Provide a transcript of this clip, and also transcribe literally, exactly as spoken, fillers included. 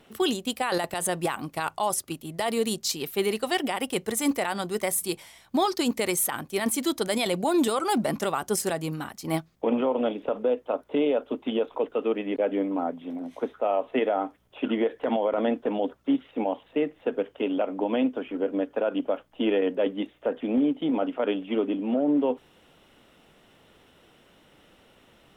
politica alla Casa Bianca. Ospiti Dario Ricci e Federico Vergari, che presenteranno due testi molto interessanti. Innanzitutto Daniele, buongiorno e ben trovato su Radio Immagine. Buongiorno Elisabetta, a te e a tutti gli ascoltatori di Radio Immagine. Questa sera ci divertiamo veramente moltissimo a Sezze, perché l'argomento ci permetterà di partire dagli Stati Uniti, ma di fare il giro del mondo